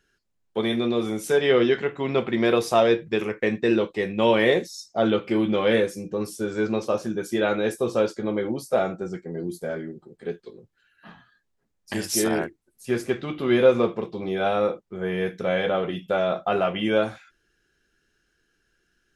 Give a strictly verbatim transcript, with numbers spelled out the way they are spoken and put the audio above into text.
Poniéndonos en serio, yo creo que uno primero sabe de repente lo que no es a lo que uno es. Entonces es más fácil decir, ah, esto sabes que no me gusta antes de que me guste algo en concreto, ¿no? Si es que, Exacto. si es que tú tuvieras la oportunidad de traer ahorita a la vida